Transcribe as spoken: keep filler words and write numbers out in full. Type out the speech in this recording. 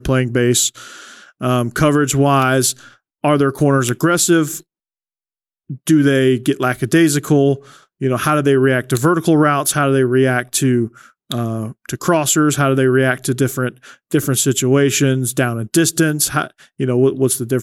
playing base. Um, coverage-wise, are their corners aggressive? Do they get lackadaisical? You know, how do they react to vertical routes? How do they react to uh, to crossers? How do they react to different different situations down a distance? How, you know, what, what's the difference